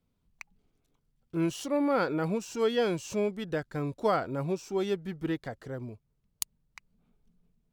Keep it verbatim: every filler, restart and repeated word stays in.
Nsoromma a n'ahosuo yɛ nson bi da kanko a n'ahosuo yɛ bibire kakra mu.